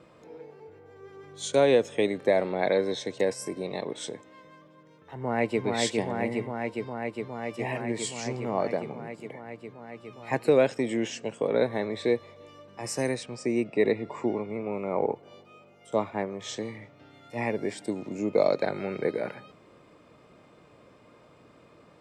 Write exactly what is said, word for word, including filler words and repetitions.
شاید خیلی در معرض شکستگی نباشه، اما اگه بشکنه دردش جون آدم میگیره. حتی وقتی جوش میخوره همیشه اثرش مثل یک گره کور میمونه و تا همیشه دردش تو وجود آدم موندگاره.